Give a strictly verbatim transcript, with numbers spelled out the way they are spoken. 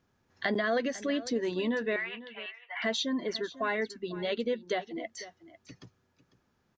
Analogously to the univariate case, the Hessian is required to be negative definite.